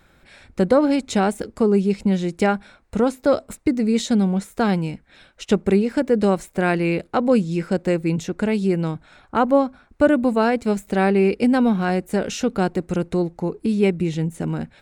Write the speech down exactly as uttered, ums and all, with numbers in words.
Та довгий час, коли їхнє життя просто в підвішеному стані, щоб приїхати до Австралії або їхати в іншу країну, або перебувають в Австралії і намагаються шукати притулку і є біженцями,